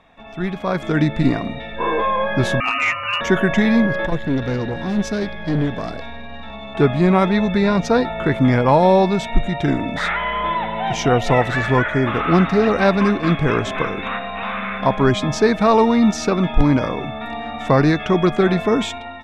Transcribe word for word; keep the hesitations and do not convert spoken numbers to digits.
three to five thirty p m This will be trick-or-treating with parking available on-site and nearby. W N R V will be on-site, cranking out all the spooky tunes. The Sheriff's Office is located at one Taylor Avenue in Harrisburg. Operation Save Halloween seven point oh. Friday, October thirty-first,